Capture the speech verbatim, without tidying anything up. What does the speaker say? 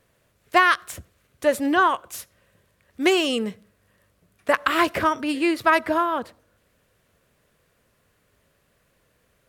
That does not mean that I can't be used by God.